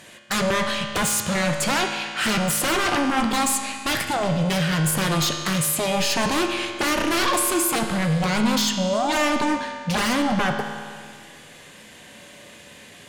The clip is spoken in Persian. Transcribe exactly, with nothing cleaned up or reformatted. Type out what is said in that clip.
اما اسپارتا همسر آماگاس وقتی میبینه همسرش اسیر شده در رأس سپاهیانش میاد و جنگ با